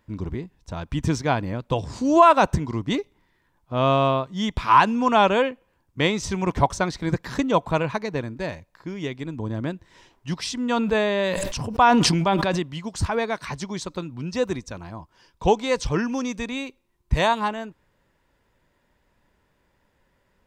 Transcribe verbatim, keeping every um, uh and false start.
그룹이 자 비틀스가 아니에요. 또 후와 같은 그룹이 어, 이 반문화를 메인스트림으로 격상시키는 데 큰 역할을 하게 되는데 그 얘기는 뭐냐면 육십 년대 초반 중반까지 미국 사회가 가지고 있었던 문제들 있잖아요. 거기에 젊은이들이 대항하는